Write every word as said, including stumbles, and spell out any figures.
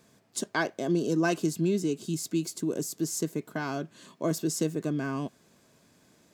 to, I, I mean, like his music, he speaks to a specific crowd or a specific amount